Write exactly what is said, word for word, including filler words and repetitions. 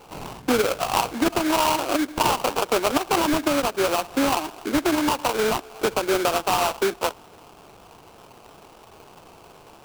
Mire, yo tengo un trabajo que hacer, no solamente de la violación. Yo tengo una sobrina que salió embarazada así por